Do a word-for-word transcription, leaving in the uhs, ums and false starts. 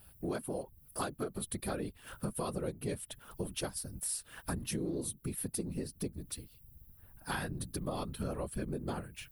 Wherefore I purpose to carry her father a gift of jacinths and jewels befitting his dignity, and demand her of him in marriage.